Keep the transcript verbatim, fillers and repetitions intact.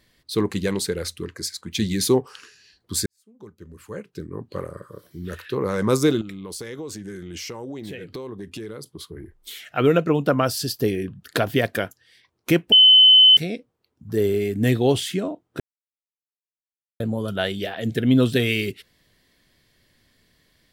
solo que ya no serás tú el que se escuche. Y eso, pues, es un golpe muy fuerte, ¿no? Para un actor. Además de los egos y del showing sí. y de todo lo que quieras, pues, oye. A ver, una pregunta más este, cardíaca. ¿Qué porcentaje de negocio de moda la I A en términos de